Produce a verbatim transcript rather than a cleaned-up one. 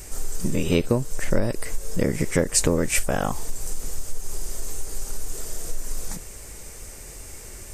Vehicle, truck, there's your truck storage file.